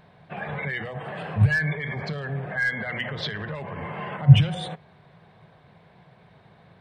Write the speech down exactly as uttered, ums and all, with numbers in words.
There you go. Then it will turn and then we consider it open. I'm just